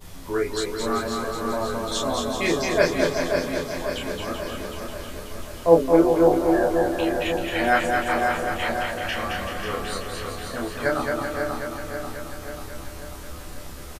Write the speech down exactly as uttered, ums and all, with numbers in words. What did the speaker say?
Great surprise. Oh, we will have half, half, half, half, and we cannot.